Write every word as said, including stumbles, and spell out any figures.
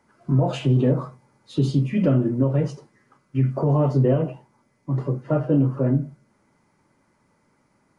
Morschwiller se situe dans le nord-est du Kochersberg, entre Pfaffenhoffen.